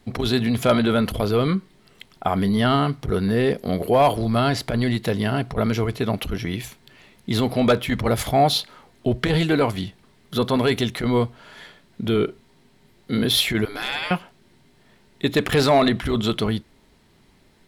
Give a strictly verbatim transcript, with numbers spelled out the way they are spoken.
composé d'une femme et de vingt-trois hommes, arméniens, polonais, hongrois, roumains, espagnols, italiens, et pour la majorité d'entre eux juifs. Ils ont combattu pour la France au péril de leur vie. Vous entendrez quelques mots de Monsieur le maire. Étaient présents les plus hautes autorités